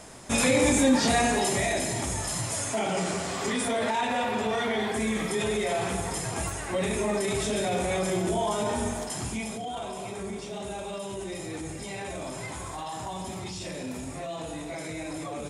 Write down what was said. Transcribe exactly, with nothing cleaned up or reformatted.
Ladies and gentlemen, Mister Adam Werner T. Villa, for the information of everyone, he won in the regional level with the piano uh, competition held in Cagayan de Oro